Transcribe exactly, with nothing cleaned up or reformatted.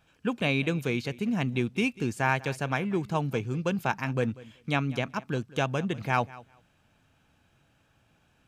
Lúc này, đơn vị sẽ tiến hành điều tiết từ xa cho xe máy lưu thông về hướng bến phà An Bình nhằm giảm áp lực cho bến Đình Khao.